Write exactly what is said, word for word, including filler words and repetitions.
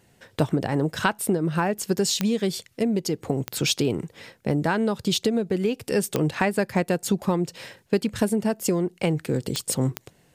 Doch mit einem Kratzen im Hals wird es schwierig, im Mittelpunkt zu stehen. Wenn dann noch die Stimme belegt ist und Heiserkeit dazukommt, wird die Präsentation endgültig zum